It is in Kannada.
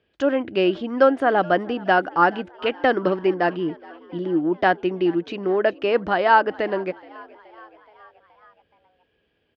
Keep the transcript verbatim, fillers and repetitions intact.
ರೆಸ್ಟೋರೆಂಟ್ಗೆ ಹಿಂದೊಂದ್ಸಲ ಬಂದಿದ್ದಾಗ ಆಗಿದ್ದ ಕೆಟ್ಟ ಅನುಭವದಿಂದಾಗಿ ಇಲ್ಲಿ ಊಟ ತಿಂಡಿ ರುಚಿ ನೋಡಕ್ಕೆ ಭಯ ಆಗುತ್ತೆ ನಂಗೆ.